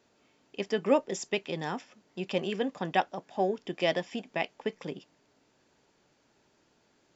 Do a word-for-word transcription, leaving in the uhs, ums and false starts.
If the group is big enough, you can even conduct a poll to gather feedback quickly.